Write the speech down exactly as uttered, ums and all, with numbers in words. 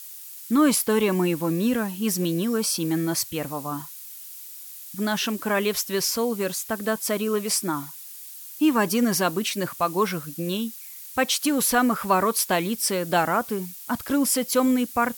Но история моего мира изменилась именно с первого. В нашем королевстве Солверс тогда царила весна. И в один из обычных погожих дней, почти у самых ворот столицы Дораты, открылся темный портал,